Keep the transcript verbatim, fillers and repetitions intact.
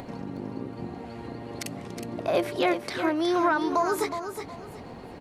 If your tummy rumbles,